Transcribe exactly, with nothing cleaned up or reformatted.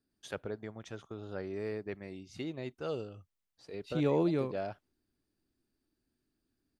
Usted aprendió muchas cosas ahí de, de medicina y todo. Usted Sí, prácticamente obvio. ya.